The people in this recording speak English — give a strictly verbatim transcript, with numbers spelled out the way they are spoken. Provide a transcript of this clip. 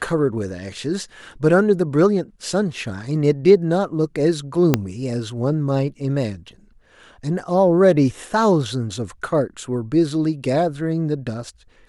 covered with ashes, but under the brilliant sunshine it did not look as gloomy as one might imagine, and already thousands of carts were busily gathering the dust